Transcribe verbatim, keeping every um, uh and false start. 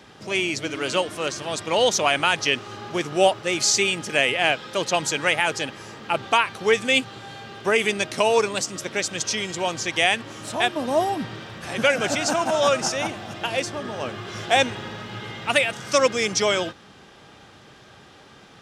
Pleased with the result, first and foremost, but also, I imagine, with what they've seen today. Uh, Phil Thompson, Ray Houghton are back with me, braving the cold and listening to the Christmas tunes once again. It's Home um, Alone. It very much is Home Alone, see? That is Home Alone. Um, I think a thoroughly enjoyable